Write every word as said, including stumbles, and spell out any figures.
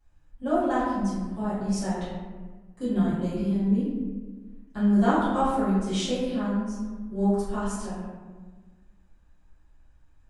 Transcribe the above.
Lord Lackington quietly said, "Good night, Lady Henry," and without offering to shake hands, walked past her.